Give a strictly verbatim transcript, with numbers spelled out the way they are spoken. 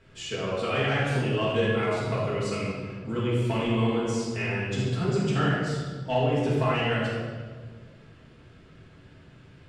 show. So I absolutely loved it. I also thought there was some really funny moments and just tons of turns. Always defying your expectations.